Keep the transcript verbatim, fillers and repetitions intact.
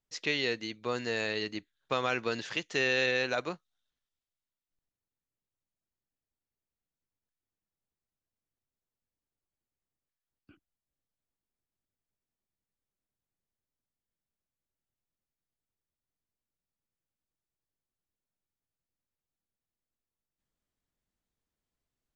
Est-ce qu'il y a des bonnes, euh, il y a des pas mal bonnes frites euh, là-bas?